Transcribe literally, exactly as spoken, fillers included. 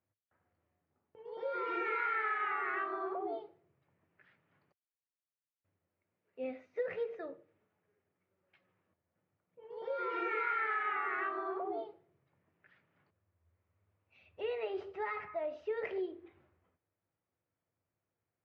Le souriceau. Une histoire de souris.